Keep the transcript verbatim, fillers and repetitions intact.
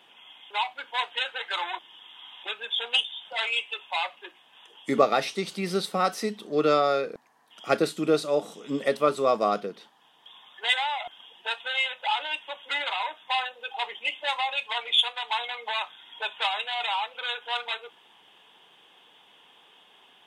Nach wie vor sehr, sehr groß. Das ist für mich eigentlich das Fazit. Überrascht dich dieses Fazit oder hattest du das auch in etwa so erwartet? Naja, dass wir jetzt alle so früh rausfallen, das habe ich nicht erwartet, weil ich schon der Meinung war, dass der eine oder andere, sagen wir mal,